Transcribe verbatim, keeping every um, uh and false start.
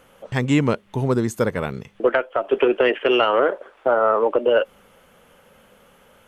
හැඟීම කොහොමද විස්තර කරන්නේ? ගොඩක් සතුටුයි තමයි ඉස්සෙල්ලාම. මොකද